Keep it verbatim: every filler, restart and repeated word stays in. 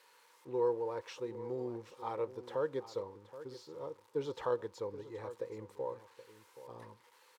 lure will actually move out of the target zone, because uh, there's a target zone that you have to aim for. Um,